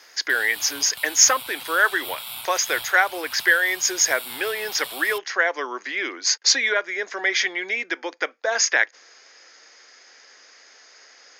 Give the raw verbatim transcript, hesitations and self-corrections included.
experiences and something for everyone. Plus, their travel experiences have millions of real traveler reviews, so you have the information you need to book the best activities.